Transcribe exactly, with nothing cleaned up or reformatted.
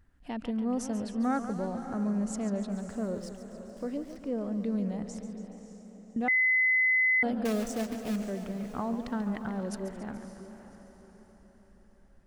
Captain Wilson was remarkable among the sailors on the coast for his skill in doing this. Doctor let go a second anchor during all the time that I was with him.